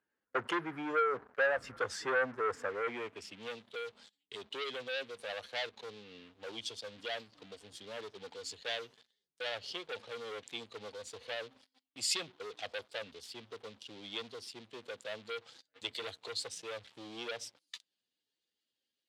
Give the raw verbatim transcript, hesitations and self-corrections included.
Porque he vivido cada situación de desarrollo, de crecimiento. Eh, tuve el honor de trabajar con Mauricio Sanján como funcionario, como concejal. Trabajé con Jaime Bertín como concejal y siempre aportando, siempre contribuyendo, siempre tratando de que las cosas sean fluidas.